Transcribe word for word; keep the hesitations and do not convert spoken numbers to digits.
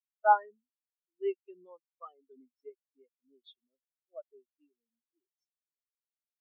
Sometimes they cannot find an exact definition of what a feeling is.